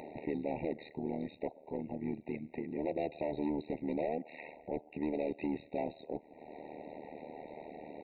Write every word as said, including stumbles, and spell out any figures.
Enskilda högskolan i Stockholm har bjudit in till. Jag var där tillsammans med Josef Minell och vi var där i tisdags och